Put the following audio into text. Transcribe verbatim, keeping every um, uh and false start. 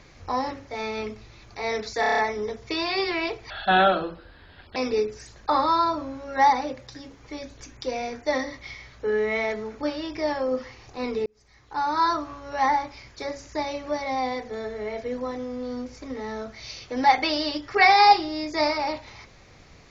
own thing, and I'm starting to figure it out. And it's alright, keep it together wherever we go. And it's alright, just say whatever everyone needs to know. It might be crazy,